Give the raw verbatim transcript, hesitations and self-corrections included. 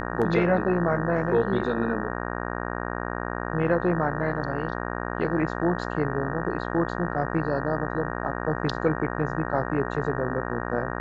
मेरा तो ये मानना है ना बहुत कि नीचा मैंने वो। मेरा तो ये मानना है ना भाई कि अगर स्पोर्ट्स खेल रहे हो ना तो स्पोर्ट्स में काफी ज्यादा मतलब आपका फिजिकल फिटनेस भी काफी अच्छे से डेवलप होता है।